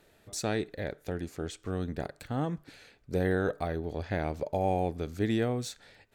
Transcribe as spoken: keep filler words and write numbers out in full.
website at thirty first brewing dot com. There I will have all the videos